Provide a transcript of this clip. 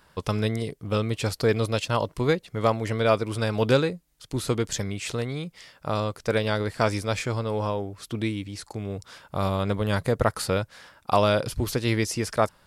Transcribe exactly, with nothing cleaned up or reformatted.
Tam není velmi často jednoznačná odpověď. My vám můžeme dát různé modely, způsoby přemýšlení, které nějak vychází z našeho know-how, studií, výzkumu nebo nějaké praxe, ale spousta těch věcí je zkrátka